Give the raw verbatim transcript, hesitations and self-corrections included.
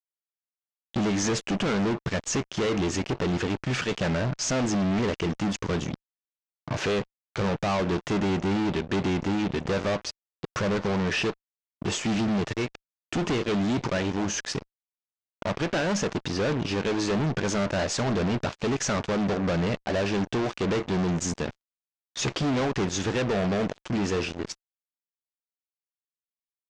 Il existe tout un lot de pratiques qui aident les équipes à livrer plus fréquemment sans diminuer la qualité du produit. En fait, que l'on parle de T D D, de B D D, de DevOps, de Product Ownership, de suivi de métriques, tout est relié pour arriver au succès. En préparant cet épisode, j'ai revisionné une présentation donnée par Félix-Antoine Bourbonnais à l'Agile Tour Québec deux mille dix-neuf. Ce keynote est du vrai bonbon pour tous les agilistes.